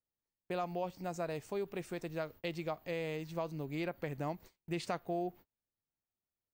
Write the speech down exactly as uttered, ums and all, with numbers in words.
pela morte de Nazaré foi o prefeito Edgar, é, Edivaldo Nogueira, perdão, destacou